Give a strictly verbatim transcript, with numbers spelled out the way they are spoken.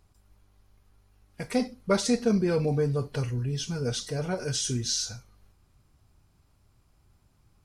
Aquest va ser també el moment del terrorisme d'esquerra a Suïssa.